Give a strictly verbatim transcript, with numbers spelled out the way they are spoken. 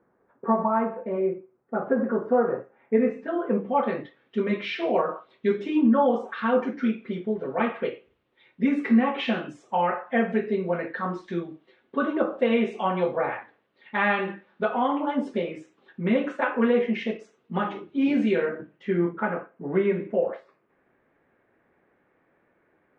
provides a, a physical service, it is still important to make sure your team knows how to treat people the right way. These connections are everything when it comes to putting a face on your brand. And the online space makes that relationships much easier to kind of reinforce.